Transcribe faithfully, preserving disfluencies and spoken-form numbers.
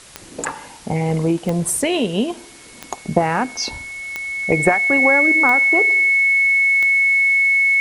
And we can see that exactly where we marked it,